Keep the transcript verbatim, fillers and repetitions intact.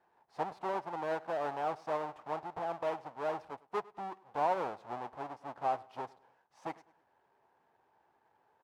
Some stores in America are now selling twenty-pound bags of rice for fifty dollars when they previously cost just six